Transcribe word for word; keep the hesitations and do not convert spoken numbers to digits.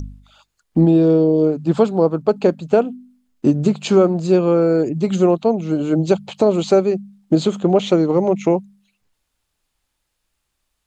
Mais euh, des fois, je me rappelle pas de Capital. Et dès que tu vas me dire, euh, et dès que je vais l'entendre, je, vais je vais me dire, putain, je savais. Mais sauf que moi, je savais vraiment, tu vois.